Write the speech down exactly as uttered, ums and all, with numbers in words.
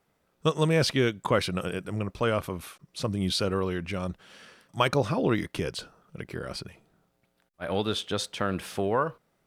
Let me ask you a question. I'm going to play off of something you said earlier, John. Michael, how old are your kids, out of curiosity? My oldest just turned four,